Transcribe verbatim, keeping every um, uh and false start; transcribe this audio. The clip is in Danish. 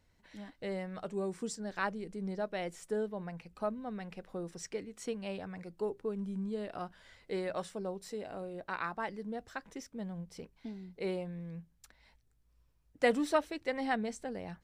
Ja. Øhm, og du har jo fuldstændig ret i, at det netop er et sted, hvor man kan komme, og man kan prøve forskellige ting af, og man kan gå på en linje, og øh, også få lov til at, øh, at arbejde lidt mere praktisk med nogle ting. Mm. Øhm, da du så fik denne her mesterlærer,